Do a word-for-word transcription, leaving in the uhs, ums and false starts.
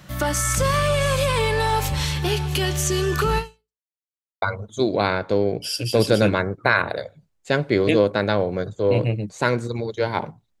If I say it enough, it gets ingrained. 帮助啊，都都真的蛮大的。像比如说，单单我们说上字幕就好，